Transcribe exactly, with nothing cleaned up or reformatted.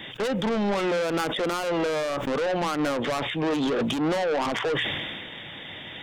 Pe drumul național roman Vaslui din nou a fost